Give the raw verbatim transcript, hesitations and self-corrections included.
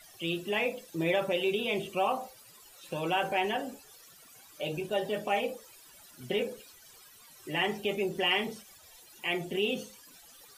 street light made of L E D and straw, solar panel, agriculture pipe, drip, landscaping plants and trees,